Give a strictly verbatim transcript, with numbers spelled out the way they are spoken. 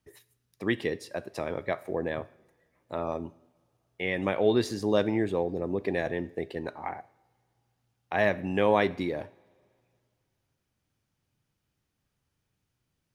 three kids at the time. I've got four now. Um, and my oldest is eleven years old, and I'm looking at him thinking, I, I have no idea